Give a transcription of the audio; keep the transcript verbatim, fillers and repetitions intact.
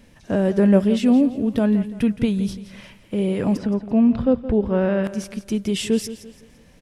euh, dans leur région ou dans le, tout le pays. Et on se rencontre pour euh, discuter des choses